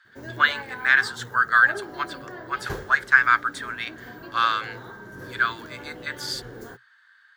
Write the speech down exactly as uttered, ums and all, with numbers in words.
playing in Madison Square Garden. It's a once of a once of a lifetime opportunity. Um, you know, it, it's